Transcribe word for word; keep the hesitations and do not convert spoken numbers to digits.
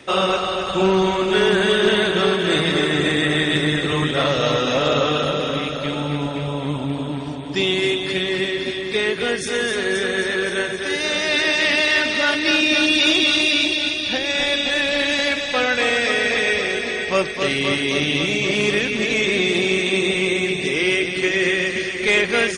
खून हमें रुला क्यों देखे के गज़रते गनी फैले पड़े फकीर भी देखे के